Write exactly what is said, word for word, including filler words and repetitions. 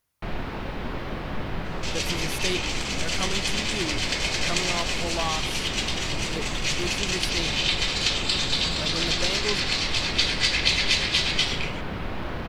This is a statement. They're coming to you, coming off of a loss. This is a statement. Like when the Bengals